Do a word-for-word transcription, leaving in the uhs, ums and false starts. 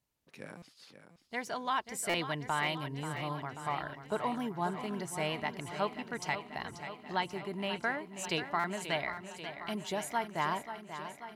There's a lot to say when buying a new home or car, but only one thing to say that can help you protect them. Like a good neighbor, State Farm is there. And just like that,